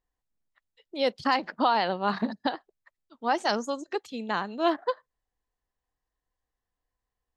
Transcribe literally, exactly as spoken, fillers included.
你也太快了吧！我还想说这个挺难的。